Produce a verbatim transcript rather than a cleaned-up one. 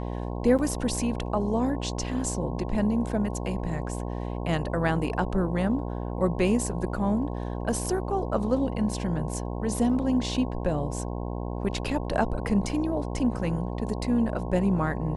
there was perceived a large tassel depending from its apex, and around the upper rim or base of the cone, a circle of little instruments resembling sheep bells, which kept up a continual tinkling to the tune of Betty Martin.